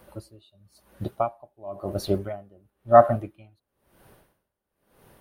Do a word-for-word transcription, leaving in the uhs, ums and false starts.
acquisitions, the PopCap logo was rebranded, dropping the game's